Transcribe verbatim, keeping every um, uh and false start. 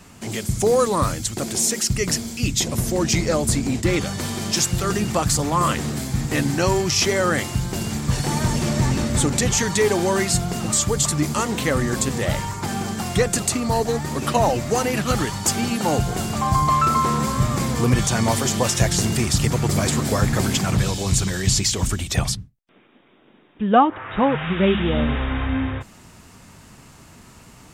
and get four lines with up to six gigs each of four G L T E data. Just thirty bucks a line and no sharing. So ditch your data worries and switch to the Un-carrier today. Get to T-Mobile or call one eight hundred T Mobile. Limited time offers plus taxes and fees. Capable device required. Coverage not available in some areas. See store for details. Blog Talk Radio.